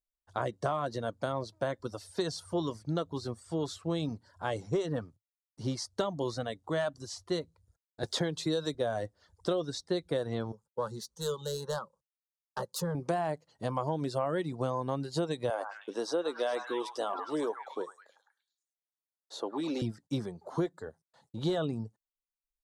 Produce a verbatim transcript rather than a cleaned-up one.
I dodge and I bounce back with a fist full of knuckles in full swing. I hit him. He stumbles and I grab the stick. I turn to the other guy, throw the stick at him while he's still laid out. I turn back and my homie's already wailing on this other guy, but this other guy goes down real quick. So we leave even quicker, yelling,